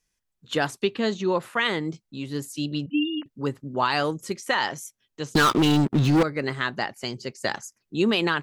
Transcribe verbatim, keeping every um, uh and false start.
Just because your friend uses C B D with wild success does not mean you are going to have that same success. You may not